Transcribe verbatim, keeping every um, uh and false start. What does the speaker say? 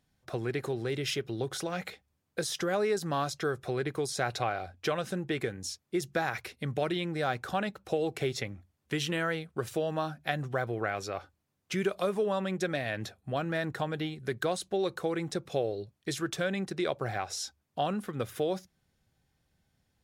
political leadership looks like? Australia's master of political satire, Jonathan Biggins, is back embodying the iconic Paul Keating, visionary, reformer and rabble-rouser. Due to overwhelming demand, one-man comedy The Gospel According to Paul is returning to the Opera House, on from the fourth